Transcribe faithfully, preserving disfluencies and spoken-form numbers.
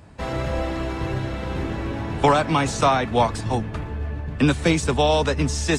For at my side walks hope, in the face of all that insists